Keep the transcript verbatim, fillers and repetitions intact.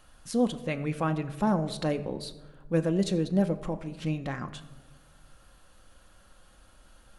The sort of thing we find in foul stables, where the litter is never properly cleaned out.